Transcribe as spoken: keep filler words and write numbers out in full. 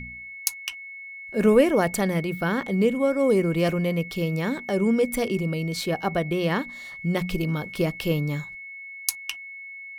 Rũĩ rwa Tana River nĩruo rũĩ rũrĩa rũnene Kenya rumĩte irĩma-inĩ cia Aberdare na kĩrĩma kĩa Kenya.